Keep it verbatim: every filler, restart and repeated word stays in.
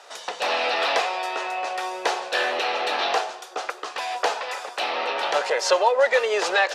Okay, so what we're going to use next